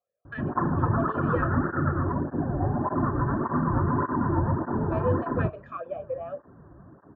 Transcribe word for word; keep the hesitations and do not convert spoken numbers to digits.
อ่านหนังสือข่าวตอนนี้หรือยังรู้ไหมเรื่องนั้นกลายเป็นข่าวใหญ่ไปแล้ว